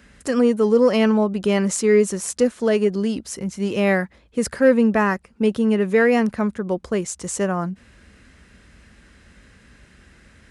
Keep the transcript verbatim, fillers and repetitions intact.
Instantly, the little animal began a series of stiff-legged leaps into the air, his curving back making it a very uncomfortable place to sit on.